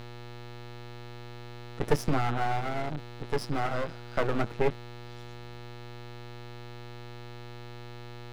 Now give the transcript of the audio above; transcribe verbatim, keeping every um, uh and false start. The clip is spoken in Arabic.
بتسمع بتسمع ألو مكلي؟